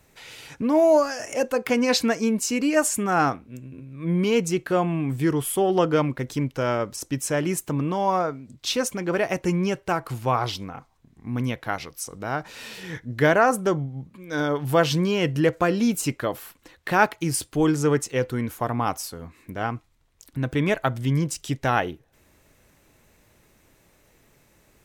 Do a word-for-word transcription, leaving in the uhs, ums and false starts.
Ну, это, конечно, интересно медикам, вирусологам, каким-то специалистам, но, честно говоря, это не так важно, мне кажется, да. Гораздо важнее для политиков, как использовать эту информацию, да. Например, обвинить Китай.